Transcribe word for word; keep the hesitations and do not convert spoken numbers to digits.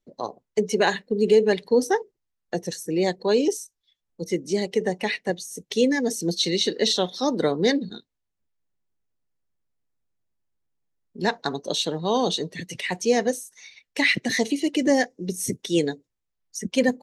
اه انت بقى هتكوني جايبه الكوسه، هتغسليها كويس وتديها كده كحته بالسكينه، بس ما تشيليش القشره الخضراء منها. لا ما تقشرهاش، انت هتكحتيها بس كحته خفيفه كده بالسكينه، سكينه